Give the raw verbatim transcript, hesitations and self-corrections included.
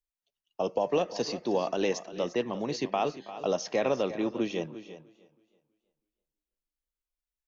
El poble se situa a l'est del terme municipal, a l'esquerra del riu Brugent.